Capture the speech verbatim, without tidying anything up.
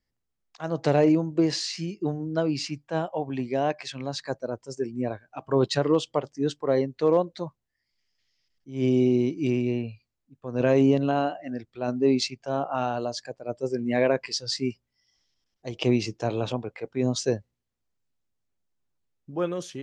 Anotar ahí un visi- una visita obligada que son las cataratas del Niágara. Aprovechar los partidos por ahí en Toronto y, y- y poner ahí en la, en el plan de visita a las cataratas del Niágara, que es así, hay que visitarlas, hombre. ¿Qué opina usted? Bueno, sí,